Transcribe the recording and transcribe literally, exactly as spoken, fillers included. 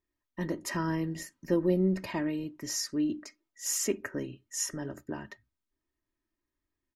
and at times the wind carried the sweet, sickly smell of blood.